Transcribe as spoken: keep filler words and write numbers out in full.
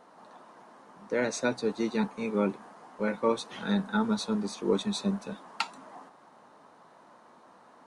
There is also a Giant Eagle warehouse and Amazon distribution center.